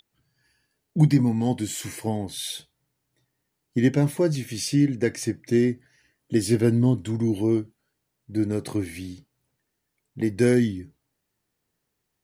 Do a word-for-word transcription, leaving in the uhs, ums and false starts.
ou des moments de souffrance. Il est parfois difficile d'accepter les événements douloureux de notre vie, les deuils,